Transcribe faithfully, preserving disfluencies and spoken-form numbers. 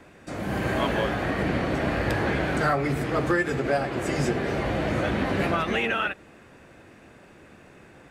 Now we upgraded the back. It's easy. Come on, lean on it.